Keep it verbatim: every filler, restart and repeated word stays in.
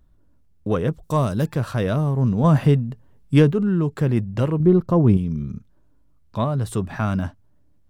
ويبقى لك خيار واحد يدلك للدرب القويم. قال سبحانه: